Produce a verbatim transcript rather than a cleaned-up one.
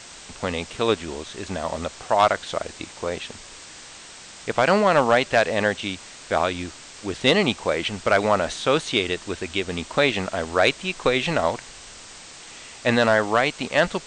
zero point eight kilojoules is now on the product side of the equation. If I don't want to write that energy value within an equation, but I want to associate it with a given equation, I write the equation out, and then I write the enthalpy